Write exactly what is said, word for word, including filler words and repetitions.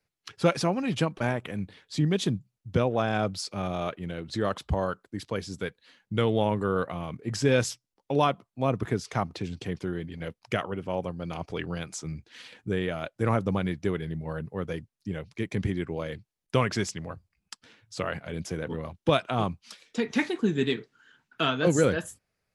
So, so I wanted to jump back. And so you mentioned Bell Labs, uh, you know, Xerox PARC, these places that no longer um, exist. A lot, a lot of because competition came through and, you know, got rid of all their monopoly rents, and they uh, they don't have the money to do it anymore, and or they, you know, get competed away, don't exist anymore. Sorry, I didn't say that very well, but um, Te- technically they do. Uh, that's, oh, really? That's